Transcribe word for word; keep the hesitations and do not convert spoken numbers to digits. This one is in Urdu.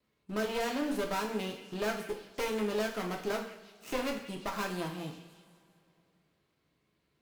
ملیالم زبان میں لفظ ٹینملا کا مطلب شہد کی پہاڑیاں ہیں۔